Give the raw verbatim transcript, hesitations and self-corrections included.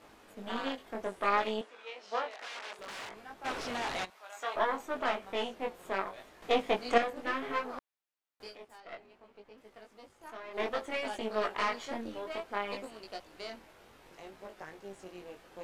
needed for the body. What? So also by faith itself. If it does not have it's dead. So I'm able to receive what action multiplies. È importante inserire